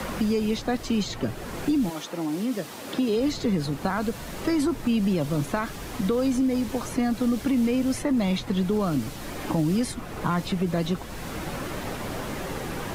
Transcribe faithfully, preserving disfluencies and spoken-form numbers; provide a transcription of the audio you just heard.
e estatística, e mostram ainda que este resultado fez o P I B avançar dois vírgula cinco por cento no primeiro semestre do ano. Com isso, a atividade